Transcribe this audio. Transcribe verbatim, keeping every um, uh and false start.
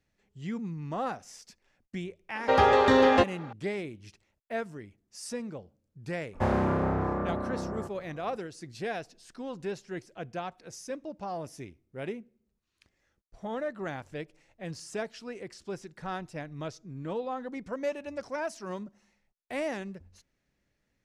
You must be active and engaged every single day. Now, Chris Rufo and others suggest school districts adopt a simple policy. Ready? Pornographic and sexually explicit content must no longer be permitted in the classroom, and